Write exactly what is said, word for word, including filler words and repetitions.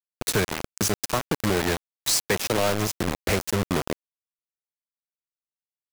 attorney is a type of lawyer who specializes in patent law.